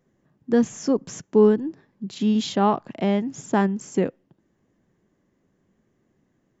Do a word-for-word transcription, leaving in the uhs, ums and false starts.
The Soup Spoon G Shock and Sunsilk